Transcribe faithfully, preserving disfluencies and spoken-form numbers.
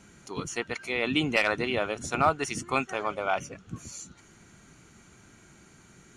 se perché l'India, alla deriva verso nord, si scontra con l'Eurasia.